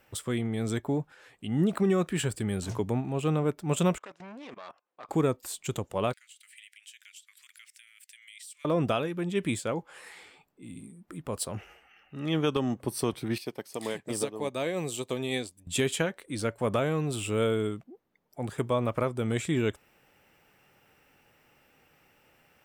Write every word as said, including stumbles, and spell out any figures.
o swoim języku i nikt mu nie odpisze w tym języku, bo może nawet, może na przykład nie ma akurat czy to Polaka, czy to Filipińczyka, czy to Turka w tym, w tym miejscu, ale on dalej będzie pisał i, i po co? Nie wiadomo po co oczywiście, tak samo jak nie wiadomo. Zakładając, że to nie jest dzieciak i zakładając, że on chyba naprawdę myśli, że